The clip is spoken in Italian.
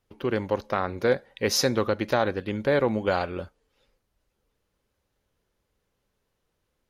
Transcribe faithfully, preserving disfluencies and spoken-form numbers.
cultura importante, essendo capitale dell'impero Mughal.